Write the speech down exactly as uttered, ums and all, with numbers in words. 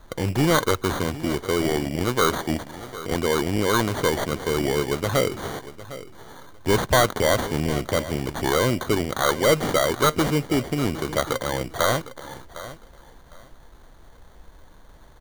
and do not represent the affiliated university and or any organization affiliated with the host. This podcast and the accompanying material, including our website, represent the opinions of Doctor Alan Tuck.